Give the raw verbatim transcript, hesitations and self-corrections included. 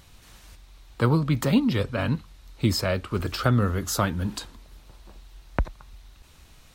"There will be danger, then?" he said with a tremor of excitement.